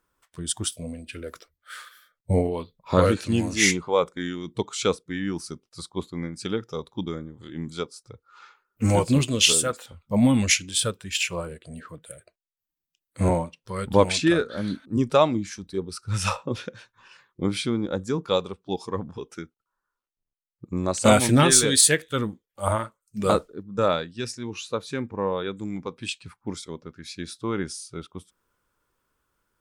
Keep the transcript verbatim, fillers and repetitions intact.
по искусственному интеллекту. Вот. А ведь нигде нехватка. И только сейчас появился этот искусственный интеллект, а откуда они им взяться-то? Вот, это нужно шестьдесят, по-моему, шестьдесят тысяч человек не хватает. Вот, вообще, вот они не там ищут, я бы сказал. Вообще отдел кадров плохо работает. На самом а, финансовый деле... сектор, ага, да. А, да, если уж совсем про, я думаю, подписчики в курсе вот этой всей истории с искусством.